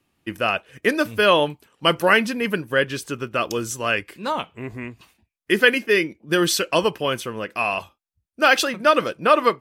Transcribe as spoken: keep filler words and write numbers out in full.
that. In the mm. film, my brain didn't even register that that was like... No. Mm-hmm. If anything, there were other points where I'm like, ah... Oh. No, actually, none of it. None of it